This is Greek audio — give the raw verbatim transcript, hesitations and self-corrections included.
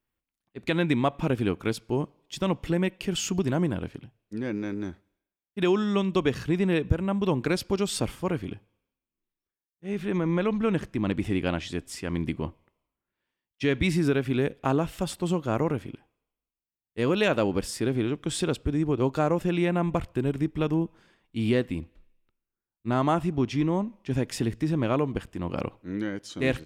Έπιανε την μάπα ρε φίλε ο Κρέσπο και ήταν ο playmaker σου που την άμυνα ρε φίλε. Ναι, ναι, ναι. Φίλε, όλον το παιχνίδι παίρναν από τον Κρέσπο και ο Σαρφό ρε φίλε. Ε, φίλε, με μέλλον πλέον εκτίμαν επιθετικά να έχεις έτσι αμυντικό. Και επίσης ρε φίλε, αλλά θα τόσο καρό ρε φίλε. Εγώ λέω τα από πέρσι ρε φίλε, και όποιος σειράς πει οτιδήποτε. Ο Καρό θέλει έναν παρτενέρ δίπλα του ηγέτη. Να μάθει που εκείνον και θα εξελιχθεί σε μεγάλον παίχτη ο Καρό. Ναι, έτσι.